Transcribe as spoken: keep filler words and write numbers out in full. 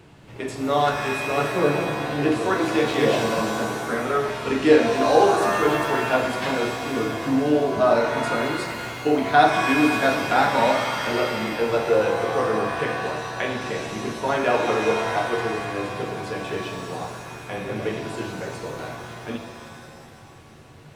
It's not, it's not for, it's for instantiation of the parameter, but again, in all of the situations where we have these kind of, you know, dual uh, concerns, what we have to do is we have to back off and let the, and let the, the programmer pick one. And you can. You can find out what, what, what you're looking at, put the instantiation block, and, and make a decision based on that. And